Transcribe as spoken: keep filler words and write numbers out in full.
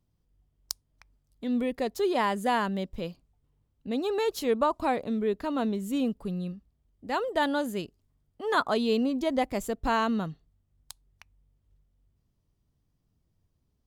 Mmirikatu yɛ adze a mepɛ. M'enyi m'ekyir bɛkɔr mbirika ma midzii nkunyim. Dɛm da no dze, na ɔyɛ enyigye da kɛse paa ma me.